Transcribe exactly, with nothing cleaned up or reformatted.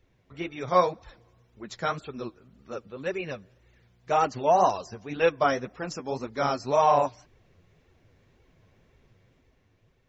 give you hope, which comes from the, the, the living of God's laws. If we live by the principles of God's law,